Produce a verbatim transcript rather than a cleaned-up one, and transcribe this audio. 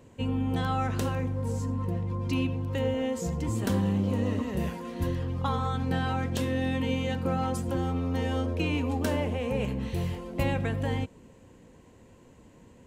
Our heart's deepest desire on our journey across the Milky Way. Everything